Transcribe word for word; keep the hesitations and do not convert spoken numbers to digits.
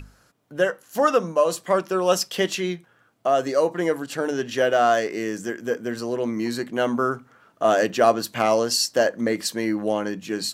they're for the most part they're less kitschy. Uh, the opening of Return of the Jedi is there. There's a little music number uh, at Jabba's palace that makes me want to just